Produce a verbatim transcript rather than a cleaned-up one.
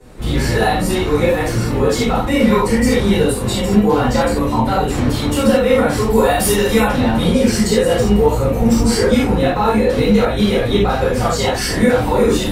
第十代 M C 不约还只是国际版，并没有真正意义的走进中国玩家这个庞大的群体。就在微软收购 M C 的第二年，《迷你世界》在中国横空出世。一五年八月，零点一点一版本上线，十月好友系。